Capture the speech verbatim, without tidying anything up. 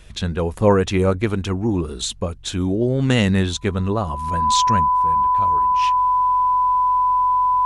and authority are given to rulers, but to all men is given love and strength and courage.